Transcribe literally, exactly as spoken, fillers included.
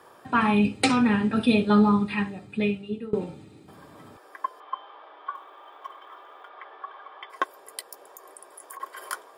ไปเท่านั้นโอเคเราลองทำแบบเพลงนี้ดู